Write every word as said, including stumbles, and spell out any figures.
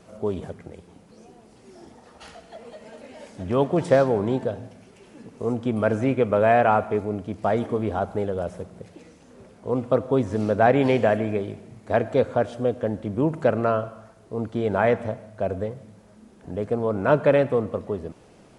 कोई हक नहीं। जो कुछ है वो उन्हीं का है। उनकी मर्ज़ी के बगैर आप एक उनकी पाई को भी हाथ नहीं लगा सकते। उन पर कोई जिम्मेदारी नहीं डाली गई। घर के खर्च में कंट्रीब्यूट करना उनकी इनायत है, कर दें, लेकिन वो ना करें तो उन पर कोई जिम्मेदारी